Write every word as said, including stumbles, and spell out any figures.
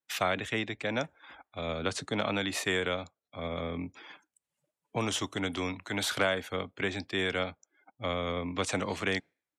vaardigheden kennen. Uh, dat ze kunnen analyseren, um, onderzoek kunnen doen, kunnen schrijven, presenteren. Um, wat zijn de overeenkomsten